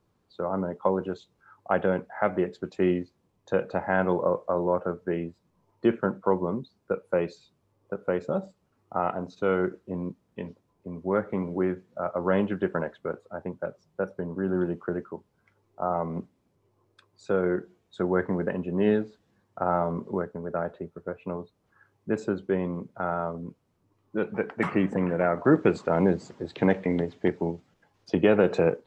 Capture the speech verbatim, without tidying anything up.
So I'm an ecologist. I don't have the expertise to, to handle a, a lot of these different problems that face that face us. Uh, and so in, in, in working with uh, a range of different experts, I think that's, that's been really, really critical. Um, so, so working with engineers, um, working with I T professionals, this has been um, the, the, the key thing that our group has done is, is connecting these people together to,